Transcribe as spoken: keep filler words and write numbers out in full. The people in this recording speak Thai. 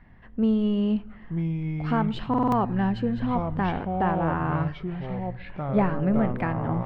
มีความชอบนะชื่นชอบแต่แต่ละอย่างไม่เหมือนกันเนาะ